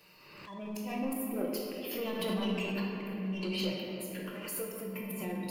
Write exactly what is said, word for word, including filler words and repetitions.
An internal split freed up Jamaica leadership is progressives and conservatives.